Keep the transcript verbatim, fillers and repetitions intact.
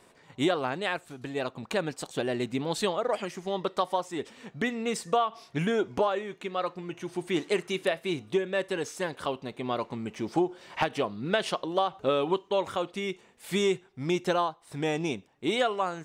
يلا نعرف باللي راكم كامل تسقسوا على لي ديمونسيون، نروحوا نشوفوهم بالتفاصيل. بالنسبه لو بايو كيما راكم تشوفوا فيه الارتفاع فيه اثنين متر خمسة خوتنا كيما راكم تشوفوا حاجه ما شاء الله. أه والطول خوتي فيه متر ثمانين. يلا